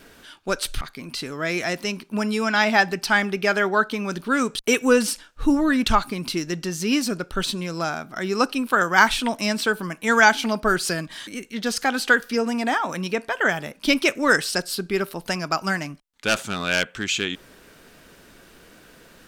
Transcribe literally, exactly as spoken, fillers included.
what's talking to, right? I think when you and I had the time together working with groups, it was, who were you talking to? The disease or the person you love? Are you looking for a rational answer from an irrational person? You, you just got to start feeling it out and you get better at it. Can't get worse. That's the beautiful thing about learning. Definitely. I appreciate you.